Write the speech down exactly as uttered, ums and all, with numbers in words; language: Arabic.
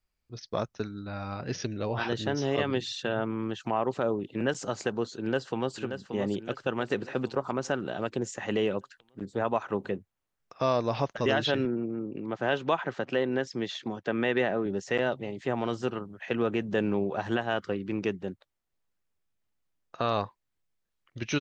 بس بعت الاسم لواحد من علشان هي صحابي. مش مش معروفة قوي. الناس اصل بص، الناس في مصر يعني اكتر مناطق بتحب تروحها مثلا الاماكن الساحلية اكتر اللي فيها بحر وكده. اه، لاحظت دي هذا عشان الاشي. ما فيهاش بحر فتلاقي الناس مش مهتمة بيها قوي، بس هي يعني فيها مناظر حلوة جدا واهلها طيبين جدا. اه، بجوز